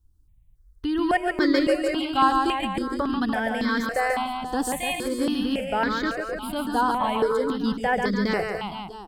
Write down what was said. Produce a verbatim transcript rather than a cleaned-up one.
तिरुवन्नमलई च कार्तिक दीपम मनाने आस्तै दस्सें दिनें दे वार्शक उत्सव दा आयोजन कीता जंदा ऐ।